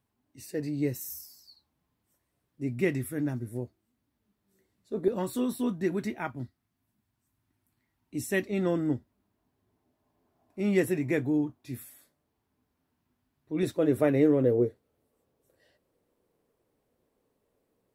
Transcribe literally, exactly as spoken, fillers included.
He said yes. They get different than before. So okay, on so so day, what it happen? He said he no no. In here said the girl go thief. Police come to find him, run away.